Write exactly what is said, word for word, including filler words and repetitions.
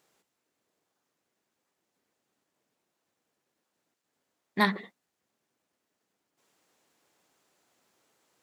Nah